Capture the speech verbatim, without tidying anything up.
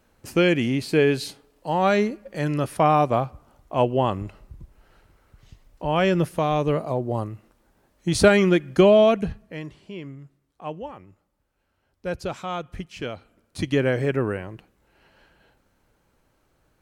thirty, he says, I and the Father are one. I and the Father are one. He's saying that God and him are one. That's a hard picture to get our head around.